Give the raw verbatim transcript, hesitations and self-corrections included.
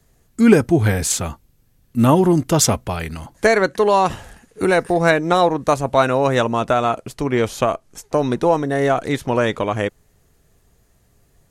Yle Puheessa Naurun tasapaino. Tervetuloa Yle Puheen Naurun tasapaino-ohjelmaa. Täällä studiossa Tommi Tuominen ja Ismo Leikola. Hei.